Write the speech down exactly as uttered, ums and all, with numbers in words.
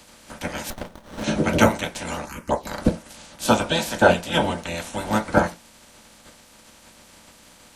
but don't get too hung up on that. So the basic idea would be if we went back